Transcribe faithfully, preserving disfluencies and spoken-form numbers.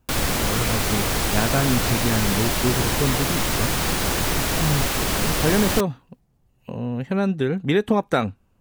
여러 가지 야당이 제기하는 요구사건들이 있죠. 음, 관련해서 어, 현안들 미래통합당